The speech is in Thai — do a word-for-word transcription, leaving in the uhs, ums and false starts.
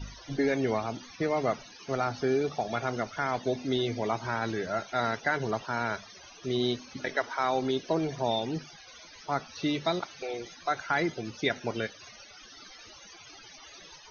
เดือนอยู่ครับที่ว่าแบบเวลาซื้อของมาทำกับข้าวปุ๊บมีโหระพาเหลืออ่าก้านโหระพามีใบกะเพรามีต้นหอมผักชีฝรั่งตะไคร้ผมเสียบหมดเลย